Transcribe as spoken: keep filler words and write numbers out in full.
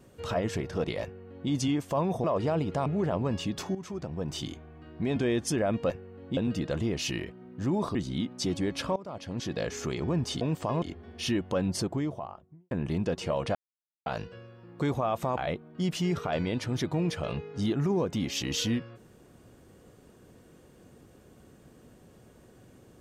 排水特点以及防洪涝压力大、污染问题突出等问题。面对自然本本底的劣势，如何以解决超大城市的水问题防理，是本次规划面临的挑战。规划发来一批海绵城市工程已落地实施。